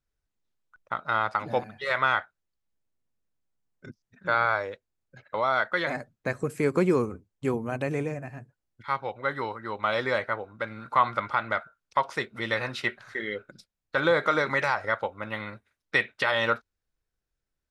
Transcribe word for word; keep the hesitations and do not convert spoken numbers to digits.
อ่าสังคมมันแย่อ่ามากใช่แต่ว่าก็ยัแต่งแต่คุณฟิลก็อยู่อยู่มาได้เรื่อยๆนะฮะครับผมก็อยู่อยู่มาเรื่อยๆครับผมเป็นความสัมพันธ์แบบท็อกซิก รีเลชั่นชิพ คือจะเลิกก็เลิกไม่ได้ครับผมมันยังติดใจในรถ